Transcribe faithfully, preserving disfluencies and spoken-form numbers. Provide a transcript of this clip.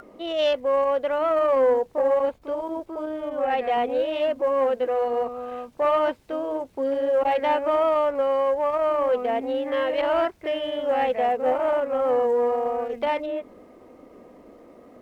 Небодро, поступывай да небодро, поступывай да головой, да не навертывай да головой, да не...